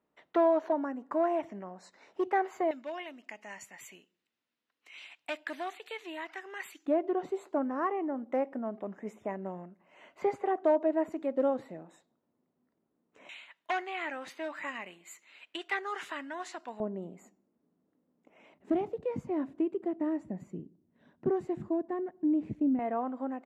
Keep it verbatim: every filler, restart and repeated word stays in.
Το Οθωμανικό έθνος ήταν σε εμπόλεμη κατάσταση. Εκδόθηκε διάταγμα συγκέντρωσης των άρενων τέκνων των χριστιανών σε στρατόπεδα συγκεντρώσεως. Ο νεαρός Θεοχάρης ήταν ορφανός από γονείς. Βρέθηκε σε αυτή την κατάσταση. Προσευχόταν νυχθημερών γονατισμών.